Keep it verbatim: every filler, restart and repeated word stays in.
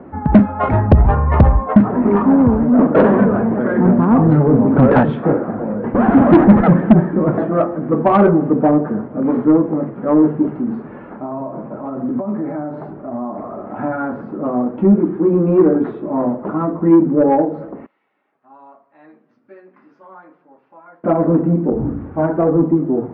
Don't touch. At the bottom of the bunker, I was built in the early fifties. Uh, uh, the bunker has uh, has uh, two to three meters of concrete walls, uh, and it's been designed for five thousand people. Five thousand people.